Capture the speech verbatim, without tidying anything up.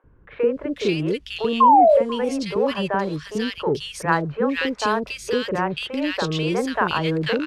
क्षेत्र के लिए उन्नीस जनवरी दो हज़ार इक्कीस को राज्यों के साथ एक राष्ट्रीय सम्मेलन का आयोजन